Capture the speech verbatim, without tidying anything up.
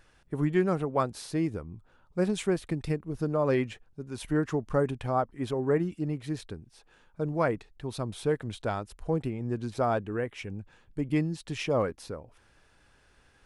If we do not at once see them, let us rest content with the knowledge that the spiritual prototype is already in existence, and wait till some circumstance pointing in the desired direction begins to show itself.